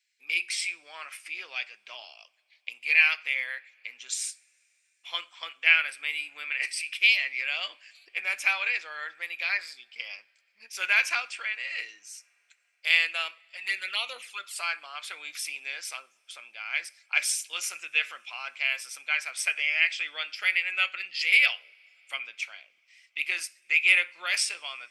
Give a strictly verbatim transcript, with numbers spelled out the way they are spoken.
makes you want to feel like a dog and get out there and just hunt hunt down as many women as you can, you know? And that's how it is, or as many guys as you can. So that's how Trent is. And um, and then another flip side mobster, we've seen this on some guys. I've listened to different podcasts, and some guys have said they actually run Trent and end up in jail from the Trent because they get aggressive on the